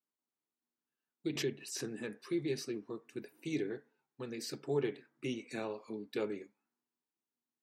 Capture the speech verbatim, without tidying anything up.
Richardson had previously worked with Feeder when they supported B L O W.